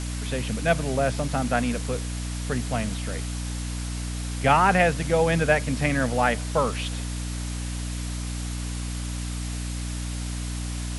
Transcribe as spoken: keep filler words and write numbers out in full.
conversation, but nevertheless, sometimes I need to put pretty plain and straight. God has to go into that container of life first.